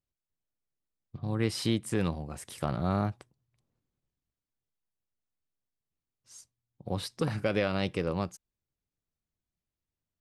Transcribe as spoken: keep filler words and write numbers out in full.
俺 シーツー の方が好きかな。おしとやかではないけど、まあ、